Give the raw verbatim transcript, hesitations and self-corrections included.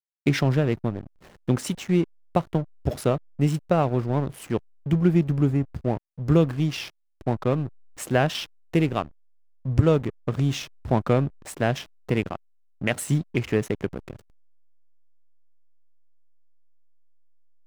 échanger avec moi-même. Donc si tu es partant pour ça, n'hésite pas à rejoindre sur w w w point blog riche point com slash telegram. blog riche point com slash telegram. Merci et je te laisse avec le podcast.